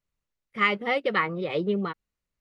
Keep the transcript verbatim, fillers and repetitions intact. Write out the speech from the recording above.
khai thuế cho bà như vậy, nhưng mà